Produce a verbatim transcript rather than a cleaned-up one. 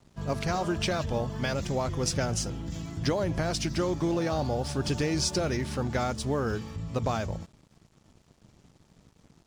of Calvary Chapel, Manitowoc, Wisconsin. Join Pastor Joe Guglielmo for today's study from God's Word, the Bible.